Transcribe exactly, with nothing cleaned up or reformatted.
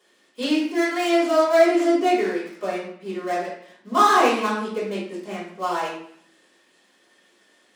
"He certainly is all right as a digger," exclaimed Peter Rabbit. "My, how he can make the sand fly!"